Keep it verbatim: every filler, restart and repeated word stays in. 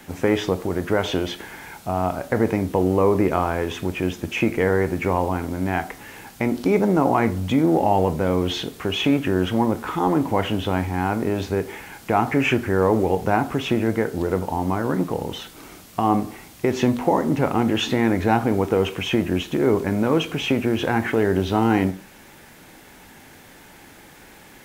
The facelift, what addresses uh, everything below the eyes, which is the cheek area, the jawline, and the neck. And even though I do all of those procedures, one of the common questions I have is that, Doctor Shapiro, will that procedure get rid of all my wrinkles? Um, it's important to understand exactly what those procedures do, and those procedures actually are designed